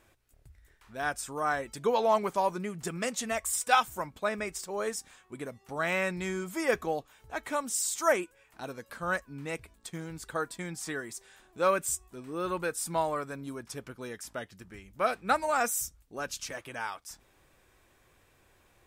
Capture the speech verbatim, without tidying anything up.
That's right. To go along with all the new Dimension X stuff from Playmates Toys, we get a brand new vehicle that comes straight out of the current Nicktoons cartoon series, though it's a little bit smaller than you would typically expect it to be. But nonetheless, let's check it out.